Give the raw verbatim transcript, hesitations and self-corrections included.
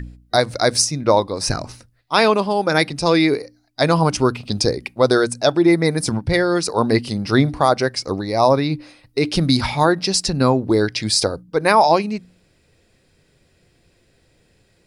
I've I've seen it all go south. I own a home, and I can tell you, I know how much work it can take. Whether it's everyday maintenance and repairs or making dream projects a reality, it can be hard just to know where to start. But now all you need